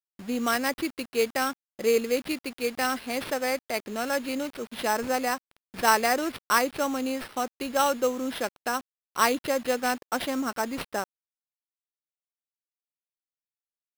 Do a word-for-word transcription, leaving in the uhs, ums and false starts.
विमानाची तिकेटां, रेल्वेची तिकेटां हें सगळें टॅक्नोलॉजीनूच हुशार जाल्या जाल्यारूच आयचो मनीस हो तिगाव दवरूंक शकता आयच्या जगांत अशें म्हाका दिसता.